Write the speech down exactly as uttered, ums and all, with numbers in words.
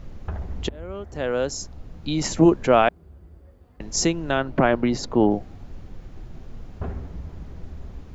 Gerald Terrace, Eastwood Drive, and Xingnan Primary School.